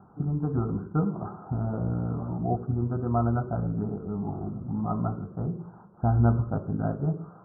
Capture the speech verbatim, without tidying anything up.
filmde görmüştüm. Ee, o filmde deməli nətər idi, bu, mən şey, səhnə bu şəkildəydi.